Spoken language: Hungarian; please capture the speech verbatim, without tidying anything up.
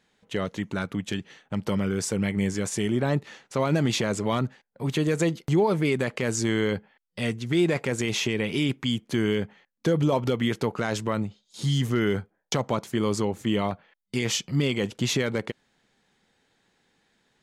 a triplát, úgyhogy nem tudom, először megnézi a szélirányt, szóval nem is ez van, úgyhogy ez egy jól védekező, egy védekezésére építő, több labdabirtoklásban hívő csapatfilozófia, és még egy kis érdekes